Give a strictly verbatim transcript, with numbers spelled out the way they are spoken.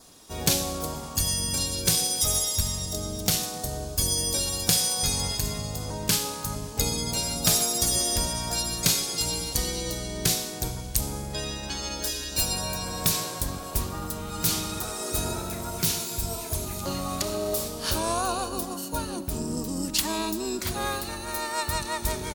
好花不常开，